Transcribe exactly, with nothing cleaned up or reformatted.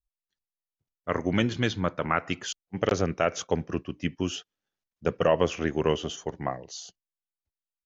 Arguments més matemàtics són presentats com prototipus de proves rigoroses formals.